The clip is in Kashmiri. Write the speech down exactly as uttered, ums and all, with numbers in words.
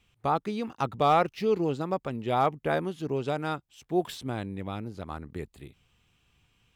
باقٕے یِم اخبار چھِ روزنامہ پنجاب ٹایمز، روزانہ سپوکسمین نِوان زمانہٕ بیترِ۔